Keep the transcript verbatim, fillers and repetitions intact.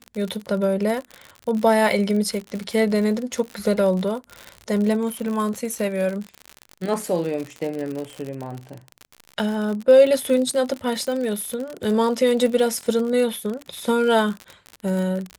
YouTube'da böyle. O bayağı ilgimi çekti. Bir kere denedim. Çok güzel oldu. Demleme usulü mantıyı seviyorum. Nasıl oluyormuş demleme usulü mantı? Ee, böyle suyun içine atıp haşlamıyorsun. E, Mantıyı önce biraz fırınlıyorsun. Sonra e,